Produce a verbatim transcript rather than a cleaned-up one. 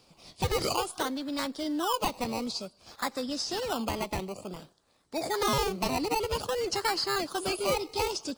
فقط خواستم ببینم که نوبت ما میشه حتی یه شعرم بلدم بخونم. بخونم؟ بله بله بخونین، چه قشنگ. خب بگید. سرگشت